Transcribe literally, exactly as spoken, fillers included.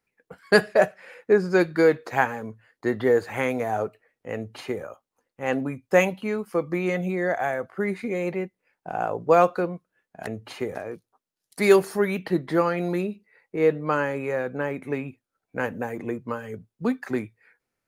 This is a good time to just hang out and chill. And we thank you for being here. I appreciate it. Uh, welcome and chill. Feel free to join me in my uh, nightly, not nightly, my weekly